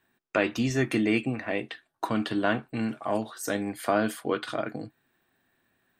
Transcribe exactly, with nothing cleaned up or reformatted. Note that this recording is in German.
Bei dieser Gelegenheit konnte Langton auch seinen Fall vortragen.